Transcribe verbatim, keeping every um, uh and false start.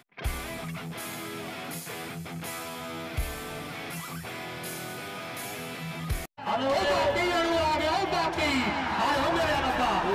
hello बाकी आ गया बाकी